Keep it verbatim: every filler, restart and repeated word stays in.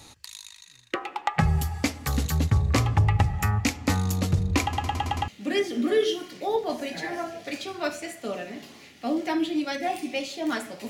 Брыз, брызжут оба, причем, причем во все стороны. По-моему, там уже не вода, а кипящее масло.